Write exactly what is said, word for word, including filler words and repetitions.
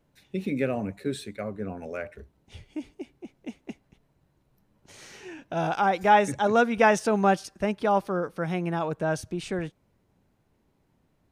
He can get on acoustic. I'll get on electric. uh, all right, guys. I love you guys so much. Thank you all for, for hanging out with us. Be sure to